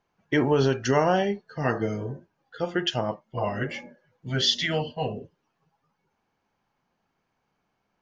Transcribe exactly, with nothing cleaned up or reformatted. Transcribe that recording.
It was a dry cargo cover-top barge with a steel hull.